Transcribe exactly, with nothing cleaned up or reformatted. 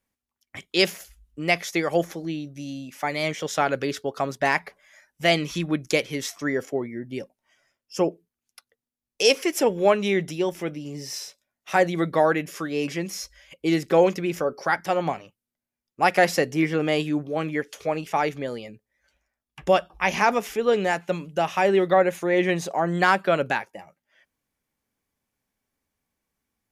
if next year, hopefully, the financial side of baseball comes back, then he would get his three or four year deal. So if it's a one year deal for these highly regarded free agents, it is going to be for a crap ton of money. Like I said, D J LeMahieu, one year, twenty-five million dollars. But I have a feeling that the, the highly regarded free agents are not going to back down.